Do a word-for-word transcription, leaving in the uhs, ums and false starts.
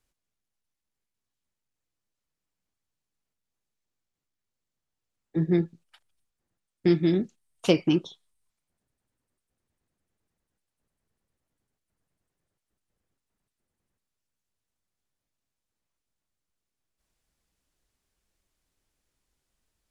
Hı hı. Hı hı. Teknik.